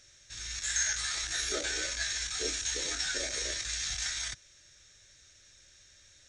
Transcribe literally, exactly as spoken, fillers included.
Try it. Just don't try it.